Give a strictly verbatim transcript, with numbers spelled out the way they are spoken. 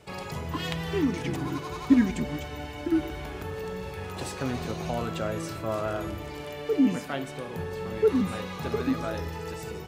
Just coming to apologise for um, my friend's daughter. My, the video about it is just